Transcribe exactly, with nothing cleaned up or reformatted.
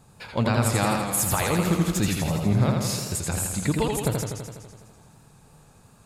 Und da das Jahr zweiundfünfzig Folgen hat, ist das die Geburtstagsfolge.